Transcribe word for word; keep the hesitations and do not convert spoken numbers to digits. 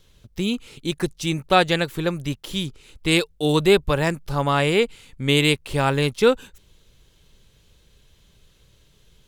इक चिंत्ताजनक फिल्म दिक्खी ते ओह्दे परैंत्त थमां एह् मेरे ख्यालें च